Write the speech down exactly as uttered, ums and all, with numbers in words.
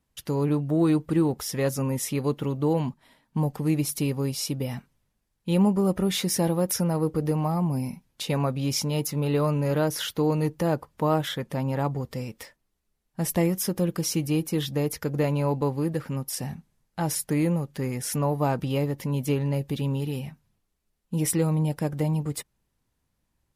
что любой упрек, связанный с его трудом, мог вывести его из себя. Ему было проще сорваться на выпады мамы, чем объяснять в миллионный раз, что он и так пашет, а не работает. Остается только сидеть и ждать, когда они оба выдохнутся, остынут и снова объявят недельное перемирие. Если у меня когда-нибудь